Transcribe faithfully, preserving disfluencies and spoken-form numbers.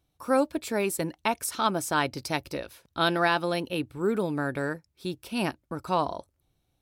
Crowe portrays an ex-homicide detective unraveling a brutal murder he can't recall.